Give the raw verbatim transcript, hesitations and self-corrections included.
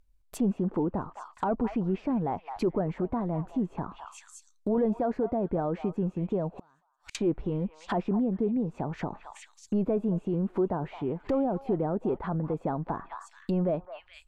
进行辅导，而不是一上来就灌输大量技巧。无论销售代表是进行电话、视频还是面对面销售，你在进行辅导时都要去了解他们的想法，因为